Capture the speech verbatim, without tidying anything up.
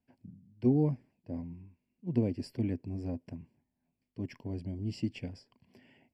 до, там, ну давайте сто лет назад, там, точку возьмем, не сейчас.